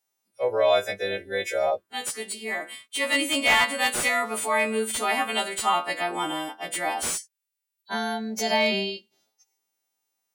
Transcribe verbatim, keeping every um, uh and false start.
overall, I think they did a great job. That's good to hear. Do you have anything to add to that, Sarah, before I move to, I have another topic I want to address. Um, did I